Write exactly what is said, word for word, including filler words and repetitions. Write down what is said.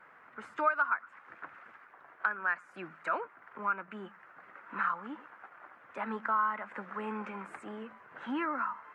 Restore the heart. Unless you don't want to be Maui, demigod of the wind and sea, hero